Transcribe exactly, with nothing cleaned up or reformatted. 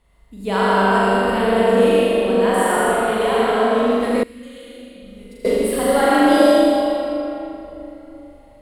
या कागदपत्रांमध्ये मला सापडलेल्या अनियमिततेमुळे झालो आहे मी.